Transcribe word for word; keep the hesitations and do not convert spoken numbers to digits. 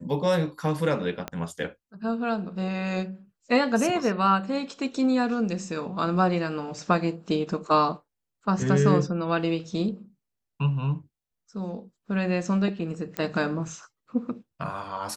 僕はよくカウフランドで買ってましたよ。カウフランド。へえ。え、なんかレーベそうそう。は定期的にやるんですよ。あの、バニラのスパゲッティとか、パスタソーへえ。スの割引。うんうん。そう。それで、その時に絶対買います。ああ、